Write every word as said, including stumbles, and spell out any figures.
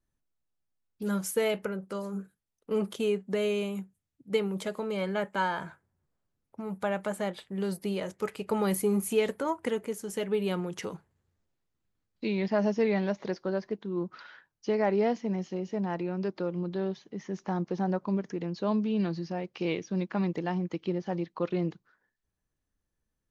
No sé, de pronto un kit de, de mucha comida enlatada, como para pasar los días, porque como es incierto, creo que eso serviría mucho. Sí, o sea, esas serían las tres cosas que tú llegarías en ese escenario donde todo el mundo s- se está empezando a convertir en zombie y no se sabe qué es, únicamente la gente quiere salir corriendo.